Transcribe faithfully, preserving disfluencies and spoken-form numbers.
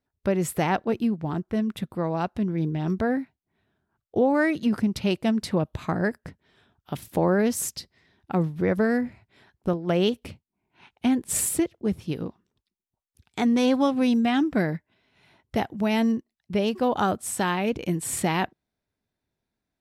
But is that what you want them to grow up and remember? Or you can take them to a park, a forest, a river, the lake, and sit with you. And they will remember that when they go outside and sat